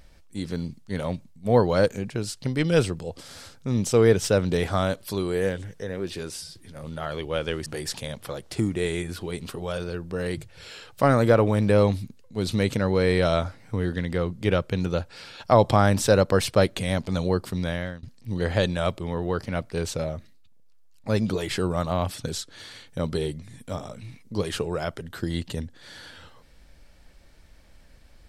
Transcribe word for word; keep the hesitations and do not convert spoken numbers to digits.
even, you know, more wet. It just can be miserable. And so we had a seven-day hunt, flew in, and it was just, you know, gnarly weather. We base camped for like two days waiting for weather to break. Finally got a window, was making our way. Uh, we were going to go get up into the Alpine, set up our spike camp, and then work from there. We were heading up, and we we're working up this uh, like glacier runoff, this, you know, big uh, glacial rapid creek, and